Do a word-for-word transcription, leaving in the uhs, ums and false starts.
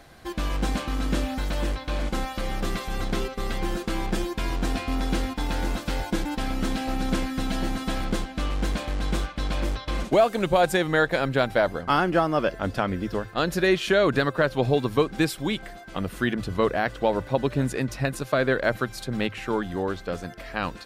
Welcome to Pod Save America. I'm John Favreau. I'm John Lovett. I'm Tommy Vitor. On today's show, Democrats will hold a vote this week on the Freedom to Vote Act, while Republicans intensify their efforts to make sure yours doesn't count.